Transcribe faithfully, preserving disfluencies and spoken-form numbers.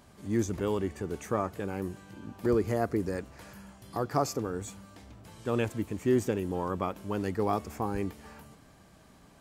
usability to the truck, and I'm really happy that our customers don't have to be confused anymore about when they go out to find